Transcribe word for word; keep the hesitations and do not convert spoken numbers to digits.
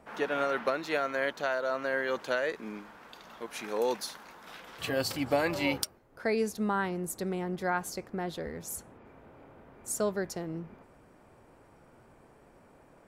Get another bungee on there, tie it on there real tight, and hope she holds. Trusty bungee. Crazed minds demand drastic measures. Silverton,